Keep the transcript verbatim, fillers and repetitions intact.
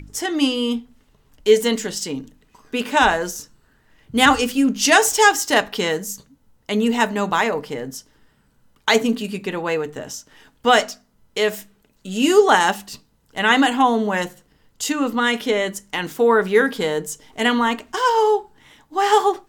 to me is interesting because now if you just have stepkids and you have no bio kids, I think you could get away with this. But if you left and I'm at home with two of my kids and four of your kids, and I'm like, oh, well,